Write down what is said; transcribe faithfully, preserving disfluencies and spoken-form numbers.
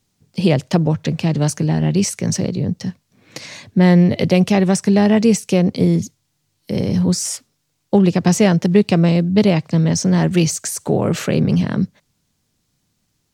helt ta bort den kardiovaskulära risken, så är det ju inte. Men den kardiovaskulära risken i, eh, hos olika patienter brukar man ju beräkna med sån här risk score Framingham.